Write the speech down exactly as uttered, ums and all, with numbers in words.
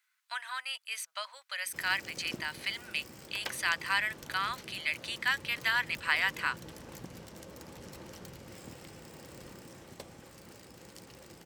उन्होंने इस बहु पुरस्कार विजेता फिल्म में एक साधारण गांव की लड़की का किरदार निभाया था।